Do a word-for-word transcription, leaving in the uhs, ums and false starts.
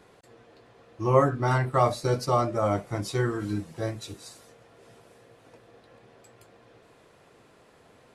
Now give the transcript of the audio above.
Lord Mancroft sits on the Conservative benches.